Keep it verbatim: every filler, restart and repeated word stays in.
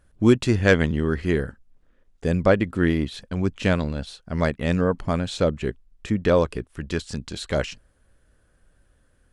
Would to heaven you were here! Then by degrees, and with gentleness, I might enter upon a subject too delicate for distant discussion.